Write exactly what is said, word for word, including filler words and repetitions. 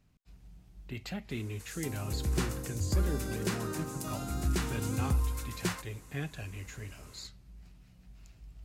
Detecting neutrinos proved considerably more difficult than not detecting antineutrinos.